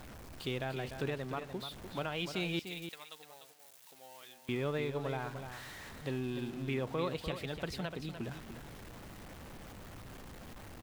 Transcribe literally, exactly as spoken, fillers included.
que era la historia de Marcus. Bueno, ahí sí te mando como, como el video de como la del videojuego, es que al final parece una película.